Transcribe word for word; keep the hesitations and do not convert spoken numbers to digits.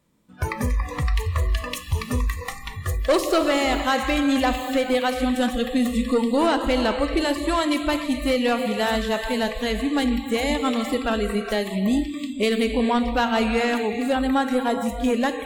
Au sommaire, à Beni, la Fédération des entreprises du Congo appelle la population à ne pas quitter leur village après la trêve humanitaire annoncée par les États-Unis. Elle recommande par ailleurs au gouvernement d'éradiquer la